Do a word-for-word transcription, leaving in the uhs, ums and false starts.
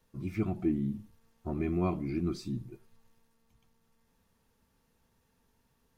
Différents pays en mémoire du génocide.